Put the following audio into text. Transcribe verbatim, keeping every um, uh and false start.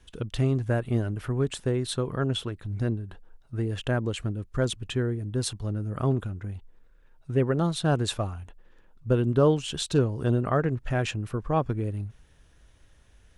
obtained that end for which they so earnestly contended, the establishment of Presbyterian discipline in their own country, they were not satisfied, but indulged still in an ardent passion for propagating